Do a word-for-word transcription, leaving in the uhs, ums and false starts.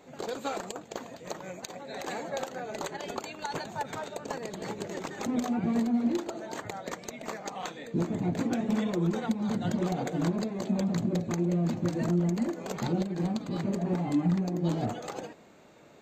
అలాగే గ్రామ ప్రజలు కూడా మహిళలు కూడా